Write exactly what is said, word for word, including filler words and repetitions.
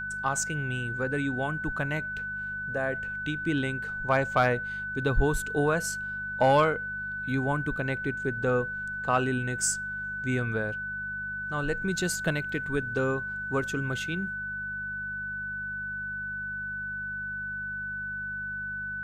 asking me whether you want to connect that T P-Link Wi-Fi with the host O S or you want to connect it with the Kali Linux VMware. Now let me just connect it with the virtual machine.